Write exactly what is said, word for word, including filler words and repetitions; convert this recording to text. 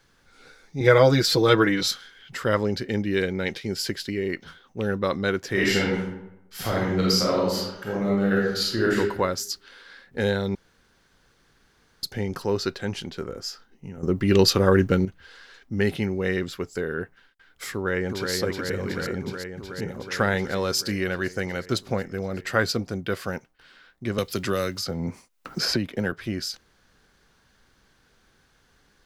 You got all these celebrities traveling to India in nineteen sixty-eight, learn about meditation, find themselves, going on their spiritual quests, and paying close attention to this. You know, the Beatles had already been making waves with their foray into psychedelics and, you know, trying L S D and everything. And at this point, they wanted to try something different, give up the drugs, and seek inner peace.